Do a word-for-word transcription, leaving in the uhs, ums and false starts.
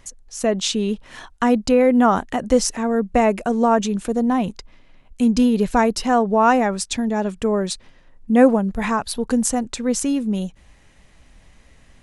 said she, "I dare not at this hour beg a lodging for the night. Indeed, if I tell why I was turned out of doors, no one perhaps will consent to receive me."